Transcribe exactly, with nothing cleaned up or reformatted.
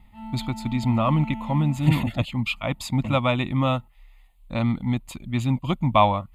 bis wir zu diesem Namen gekommen sind. Und ich umschreibe es mittlerweile immer ähm, mit, wir sind Brückenbauer.